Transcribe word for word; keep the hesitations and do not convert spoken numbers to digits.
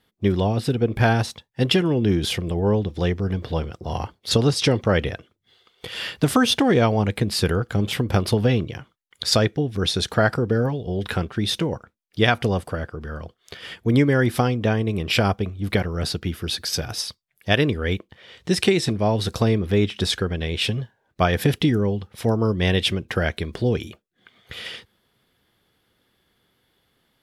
new laws that have been passed, and general news from the world of labor and employment law. So let's jump right in. The first story I want to consider comes from Pennsylvania. Seipel versus Cracker Barrel Old Country Store. You have to love Cracker Barrel. When you marry fine dining and shopping, you've got a recipe for success. At any rate, this case involves a claim of age discrimination by a fifty-year-old former management track employee.